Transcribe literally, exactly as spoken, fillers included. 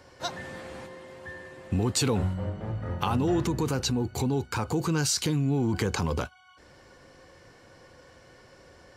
もちろんあの男たちもこの過酷な試験を受けたのだ。